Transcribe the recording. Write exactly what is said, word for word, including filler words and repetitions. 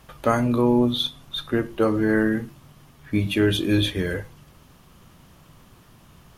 Papango's script-aware features is here.